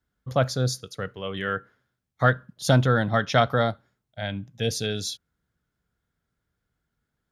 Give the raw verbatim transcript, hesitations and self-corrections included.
plexus that's right below your heart center and heart chakra. And this is